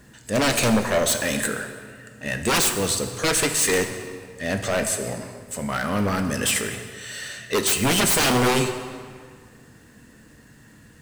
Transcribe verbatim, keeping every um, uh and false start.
Then I came across Anchor, and this was the perfect fit and platform for my online ministry. It's user-friendly,